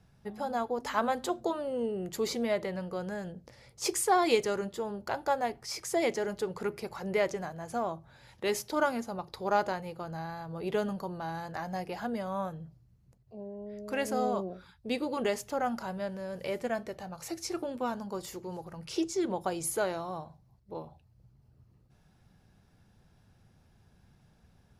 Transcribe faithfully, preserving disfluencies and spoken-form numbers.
편하고, 다만 조금 조심해야 되는 거는 식사 예절은 좀 깐깐하게, 식사 예절은 좀 그렇게 관대하진 않아서 레스토랑에서 막 돌아다니거나 뭐 이러는 것만 안 하게 하면. 그래서 오, 미국은 레스토랑 가면은 애들한테 다 막 색칠 공부하는 거 주고 뭐 그런 퀴즈 뭐가 있어요. 뭐